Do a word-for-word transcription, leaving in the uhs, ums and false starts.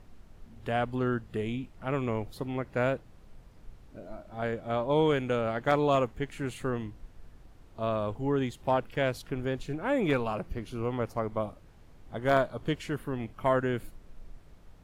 Dabbler Date. I don't know, something like that. I, I uh, oh, and uh, I got a lot of pictures from uh, Who Are These Podcast convention. I didn't get a lot of pictures. What am I talking about? I got a picture from Cardiff